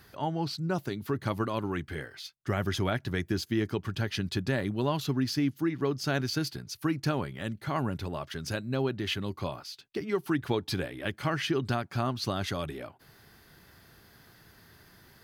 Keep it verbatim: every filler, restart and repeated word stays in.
Almost nothing for covered auto repairs. Drivers who activate this vehicle protection today will also receive free roadside assistance, free towing, and car rental options at no additional cost. Get your free quote today at carshield dot com slash audio.